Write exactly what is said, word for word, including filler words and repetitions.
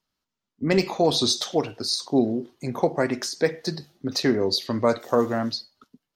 Many courses taught at the school incorporate expected materials from both programs.